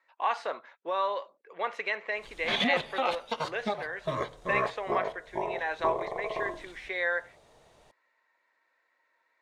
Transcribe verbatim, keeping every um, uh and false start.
Awesome. Well, once again, thank you, Dave. And for the listeners, thanks so much for tuning in. As always, make sure to share